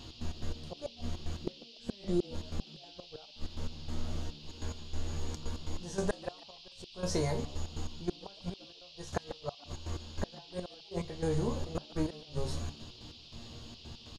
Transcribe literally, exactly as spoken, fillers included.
Okay, this is the graph of the sequence A N. You must be aware of this kind of graph because I have been already introduced you in my previous videos.